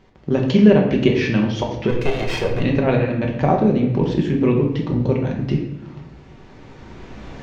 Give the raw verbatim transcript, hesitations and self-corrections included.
La killer application è un software che riesce a penetrare nel mercato e ad imporsi sui prodotti concorrenti.